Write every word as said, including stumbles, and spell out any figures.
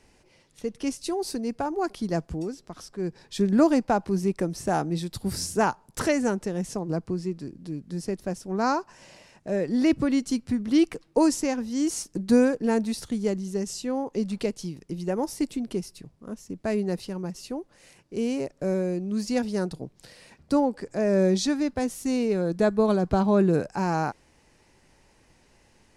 Cette question, ce n'est pas moi qui la pose, parce que je ne l'aurais pas posée comme ça, mais je trouve ça très intéressant de la poser de, de, de cette façon-là. Euh, les politiques publiques au service de l'industrialisation éducative. Évidemment, c'est une question, hein, ce n'est pas une affirmation, et euh, nous y reviendrons. Donc, euh, je vais passer euh, d'abord la parole à